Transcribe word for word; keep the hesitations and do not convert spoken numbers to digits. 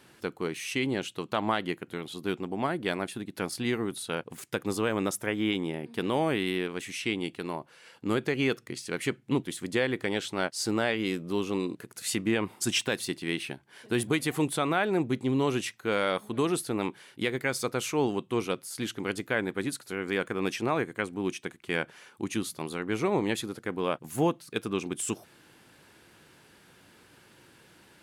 Такое ощущение, что та магия, которую он создает на бумаге, она все-таки транслируется в так называемое настроение кино и в ощущение кино. Но это редкость. Вообще, ну, то есть в идеале, конечно, сценарий должен как-то в себе сочетать все эти вещи. То есть быть и функциональным, быть немножечко художественным. Я как раз отошел вот тоже от слишком радикальной позиции, которую я когда начинал, я как раз был очень, так как я учился там за рубежом, у меня всегда такая была, вот это должен быть сухой.